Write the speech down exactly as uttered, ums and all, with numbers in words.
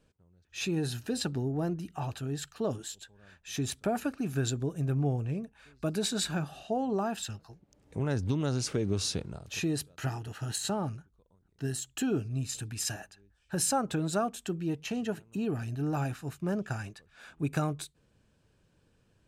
She is visible when the auto is closed. She is perfectly visible in the morning, but this is her whole life cycle. Ona jest dumna ze swojego syna. She is proud of her son. This too needs to be said. Her son turns out to be a change of era in the life of mankind. We can't